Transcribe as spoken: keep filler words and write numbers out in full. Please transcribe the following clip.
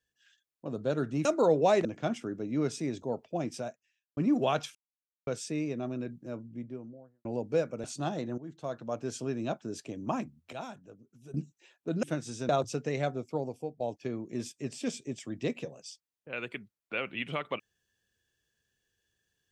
one of the better deep number of wide in the country, but U S C has score points. I, when you watch U S C, and I'm going to uh, be doing more in a little bit, but it's night, and we've talked about this leading up to this game. My God, the the, the defenses and outs that they have to throw the football to is it's just it's ridiculous. Yeah, they could. That would, you talk about